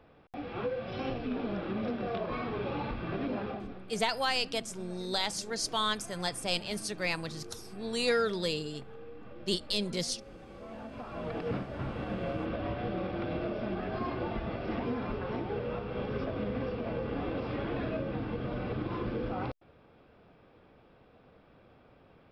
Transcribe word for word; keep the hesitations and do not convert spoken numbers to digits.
Is that why it gets less response than, let's say, an Instagram, which is clearly the industry?